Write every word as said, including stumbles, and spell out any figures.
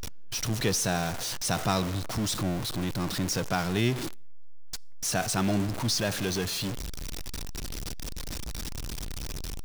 je trouve que ça, ça parle beaucoup ce qu'on, ce qu'on est en train de se parler. Ça, ça montre beaucoup sur la philosophie.